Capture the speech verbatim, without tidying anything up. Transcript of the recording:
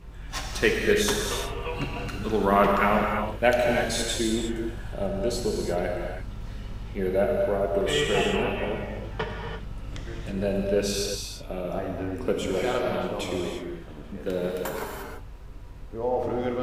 take this little rod out. That connects to um, this little guy here. That rod goes straight in that hole. And then this uh, clips right onto the